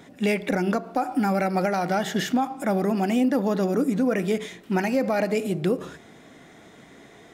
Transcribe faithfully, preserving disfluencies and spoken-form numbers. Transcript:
late ರಂಗಪ್ಪನವರ ಮಗಳಾದ ಸುಷ್ಮಾ ರವರು ಮನೆಯಿಂದ ಹೋದವರು ಇದುವರೆಗೆ ಮನೆಗೆ ಬಾರದೇ ಇದ್ದು